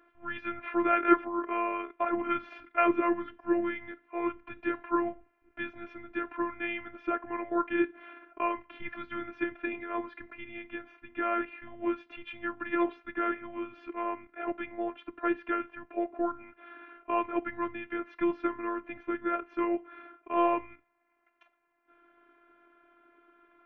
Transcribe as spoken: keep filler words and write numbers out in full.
reason for that ever. Uh, I was, as I was growing uh, the DenPro business and the DenPro name in the Sacramento market, um, Keith was doing the same thing, and I was competing against the guy who was teaching everybody else, the guy who was um, helping launch the price guide through Paul Corden, um, helping run the advanced skills seminar and things like that. So, um,